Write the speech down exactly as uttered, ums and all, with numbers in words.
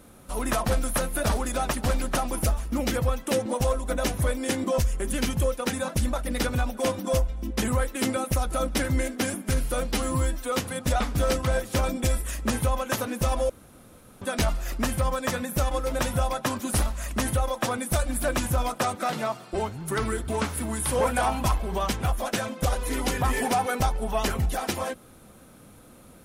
Ulira when you sense na ulira ti when you tambuza numbe bonto kwa voluka da mfeningo ejindu tota ulira timba kenega na mgongo the right thing that start and came in this this time we with your fit generation this nizaba this nizaba jana nizaba nika nizaba lo nizaba tuntusa nizaba kwa nisa nizaba kankanya on frame record si we so number kuba na for them thirty we bakuba we bakuba them can't find